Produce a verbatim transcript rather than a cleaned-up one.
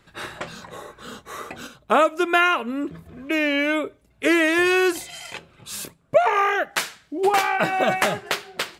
of the Mountain Dew is Spark One!